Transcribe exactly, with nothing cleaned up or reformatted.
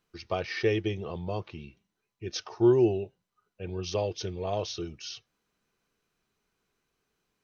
by shaving a monkey. It's cruel and results in lawsuits.